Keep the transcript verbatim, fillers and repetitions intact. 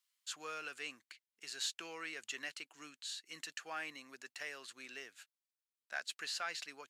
Swirl of Ink is a story of genetic roots intertwining with the tales we live. That's precisely what